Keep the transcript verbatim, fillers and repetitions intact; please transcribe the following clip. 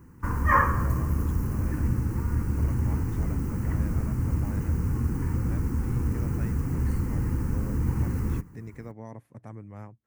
كده بعرف اتعامل معاهم.